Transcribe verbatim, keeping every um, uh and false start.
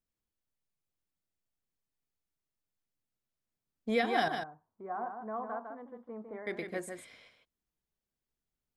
Yeah. Yeah. No, that's an interesting theory because